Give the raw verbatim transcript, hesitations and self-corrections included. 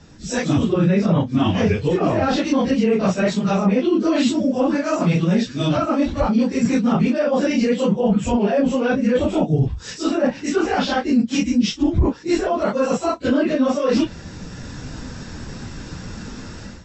Sexo dos dois, não é isso ou não? Não, mas é, é total. Você acha que não tem direito a sexo no casamento, então a gente não concorda que é casamento, né? Isso? Não. Casamento, pra mim, o que tem escrito na Bíblia é você tem direito sobre o corpo de sua mulher e sua mulher tem direito sobre o seu corpo. Se você, e se você achar que tem, que tem estupro, isso é outra coisa satânica de nossa legislação.